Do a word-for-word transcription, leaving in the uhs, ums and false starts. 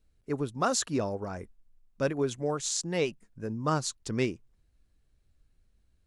It was musky, all right, but it was more snake than musk to me.